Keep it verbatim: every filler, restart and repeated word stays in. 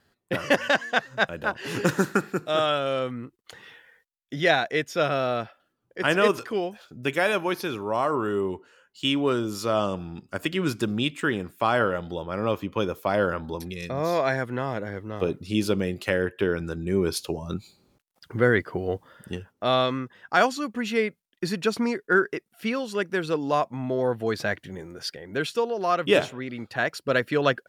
I don't. um, yeah, it's uh, it's, I know it's th- cool. The guy that voices Rauru, he was um, I think he was Dimitri in Fire Emblem. I don't know if you play the Fire Emblem games. Oh, I have not. I have not. But he's a main character in the newest one. Very cool. Yeah. Um, I also appreciate. Is it just me, or it feels like there's a lot more voice acting in this game? There's still a lot of yeah. just reading text, but I feel like